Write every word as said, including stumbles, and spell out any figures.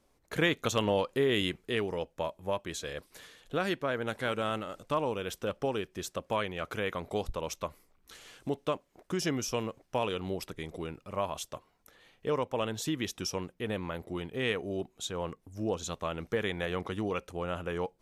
Kreikka sanoo ei, Eurooppa vapisee. Lähipäivinä käydään taloudellista ja poliittista painia Kreikan kohtalosta, mutta kysymys on paljon muustakin kuin rahasta. Eurooppalainen sivistys on enemmän kuin E U, se on vuosisatainen perinne, jonka juuret voi nähdä jo